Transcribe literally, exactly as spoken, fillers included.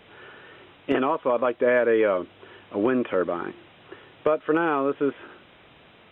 And also I'd like to add a, uh, a wind turbine. But for now, this is